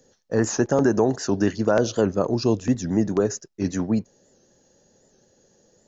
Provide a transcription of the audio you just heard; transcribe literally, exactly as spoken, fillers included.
Elle s'étendait donc sur des rivages relevant aujourd'hui du Midwest et du Wheat.